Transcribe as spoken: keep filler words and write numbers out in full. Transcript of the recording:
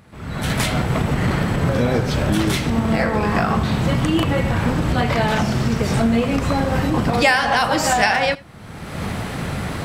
That's beautiful. There we go. Did he like a, a mating ceremony? Yeah, that was. Uh,